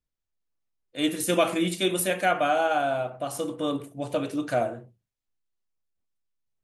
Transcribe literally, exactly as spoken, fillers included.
Entre ser uma crítica e você acabar passando pano pro comportamento do cara.